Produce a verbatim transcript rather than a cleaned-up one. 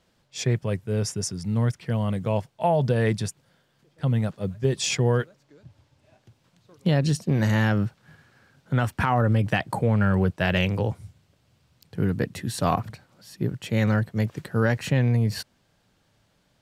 shape like this. This is North Carolina golf all day, just coming up a bit short. Yeah, I just didn't have enough power to make that corner with that angle. Threw it a bit too soft. Let's see if Chandler can make the correction. He's